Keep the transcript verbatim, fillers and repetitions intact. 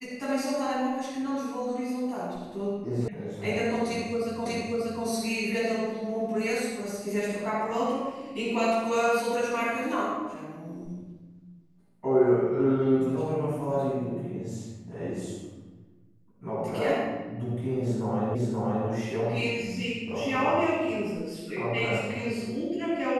também são telemóveis que não desvalorizam tanto. Estou a dizer, ainda continuas a, continuas a conseguir vendê-lo por um bom preço, para se quiseres trocar por outro, enquanto que as outras marcas não. Já não. Olha, eh, estavas-me a falar aí do quinze, é isso? Ok. De quê? Do quinze não é? quinze não é? Do O Xiaomi. quinze, sim. O Xiaomi é o quinze. Ok. Tens o quinze Ultra, que é o